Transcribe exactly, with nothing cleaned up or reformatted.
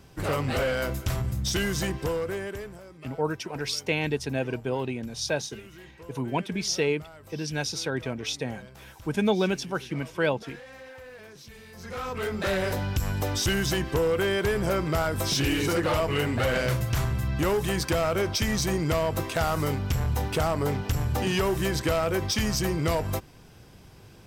Come back. Susie put it in her mouth. In order to understand its inevitability and necessity, if we want to be saved, it is necessary to understand, within the limits of our human frailty. She's a goblin bear. Susie put it in her mouth. She's a goblin bear. Yogi's got a cheesy knob. Come on, come on. Yogi's got a cheesy knob.